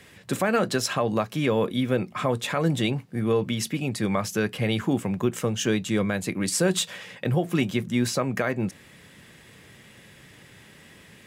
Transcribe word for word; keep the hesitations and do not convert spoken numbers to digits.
To find out just how lucky or even how challenging, we will be speaking to Master Kenny Hu from Good Feng Shui Geomantic Research and hopefully give you some guidance.